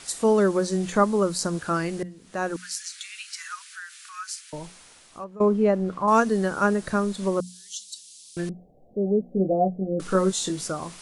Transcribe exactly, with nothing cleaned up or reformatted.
Fuller was in trouble of some kind, and that it was his duty to help her if possible. Although he had an odd and unaccountable aversion to the woman, for which he had often reproached himself.